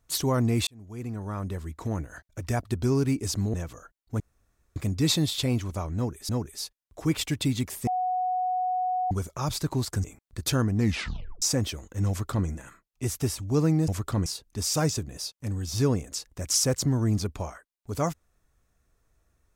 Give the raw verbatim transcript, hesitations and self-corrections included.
To our nation waiting around every corner, adaptability is more than ever. When conditions change without notice, notice, quick strategic thinking with obstacles, determination, essential in overcoming them. It's this willingness, overcoming, decisiveness, and resilience that sets Marines apart. With our